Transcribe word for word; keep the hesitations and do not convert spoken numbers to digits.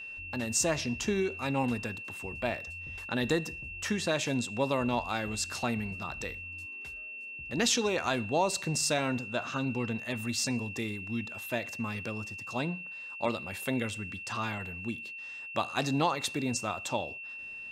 And then session two, I normally did before bed. And I did two sessions whether or not I was climbing that day. Initially, I was concerned that hangboarding every single day would affect my ability to climb, or that my fingers would be tired and weak, but I did not experience that at all.